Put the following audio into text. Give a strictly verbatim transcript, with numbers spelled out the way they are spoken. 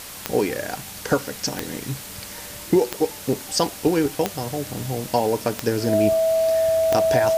Oh yeah, perfect timing. Whoa, whoa, whoa, some, oh wait, hold on, hold on, hold on. Oh, it looks like there's gonna be a path